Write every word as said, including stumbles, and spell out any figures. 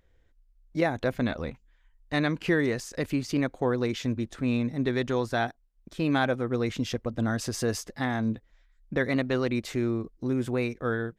Yeah, definitely. And I'm curious if you've seen a correlation between individuals that came out of a relationship with the narcissist and their inability to lose weight or